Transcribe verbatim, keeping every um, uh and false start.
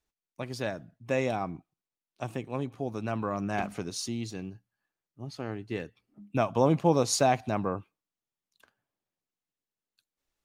like I said, they um, I think let me pull the number on that for the season. Unless I already did. No, but let me pull the sack number.